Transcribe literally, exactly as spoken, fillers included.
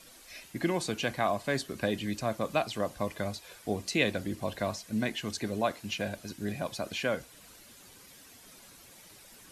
You can also check out our Facebook page if you type up That's Right Podcast or T A W Podcast, and make sure to give a like and share as it really helps out the show.